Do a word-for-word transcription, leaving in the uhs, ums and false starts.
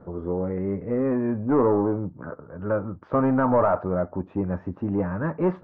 E, e giuro, sono innamorato della cucina siciliana e